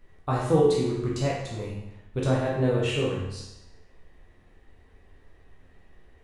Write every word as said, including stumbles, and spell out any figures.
I thought he would protect me, but I had no assurance.